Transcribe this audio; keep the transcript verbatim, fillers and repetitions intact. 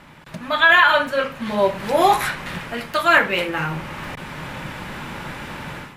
Makaraon dul kumobok. Alto ka, Belaw.